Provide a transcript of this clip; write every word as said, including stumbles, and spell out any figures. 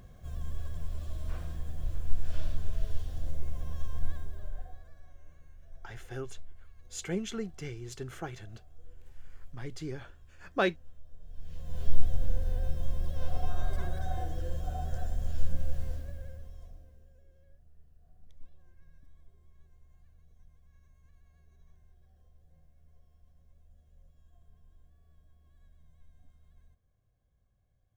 I felt strangely dazed and frightened. My dear, my...